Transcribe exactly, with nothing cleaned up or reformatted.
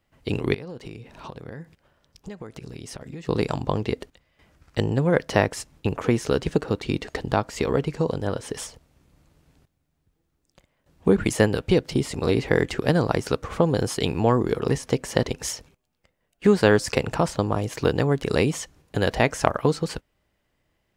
In reality, however, network delays are usually unbounded, and network attacks increase the difficulty to conduct theoretical analysis. We present a P F T simulator to analyze the performance in more realistic settings. Users can customize the network delays, and attacks are also supported.